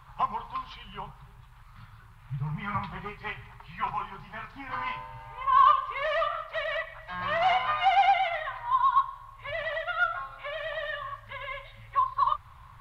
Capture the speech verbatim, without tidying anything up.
Amor consiglio. Idol mio, non vedete? Io voglio divertirmi. Divertirti, divertirti.